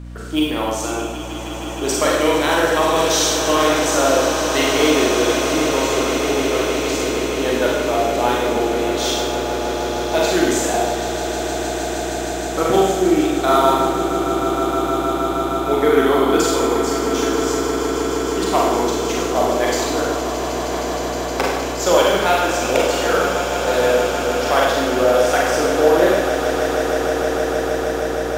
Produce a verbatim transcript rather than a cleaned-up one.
email sent. Despite no matter how much clients uh, they hated the emails from the beginning, he ended up uh, dying of old age. That's really sad. But hopefully, um, we'll give it a go with this one. He's probably going to mature probably next year. So I do have this note here. Uh, I'm going to try to uh, saxophone it.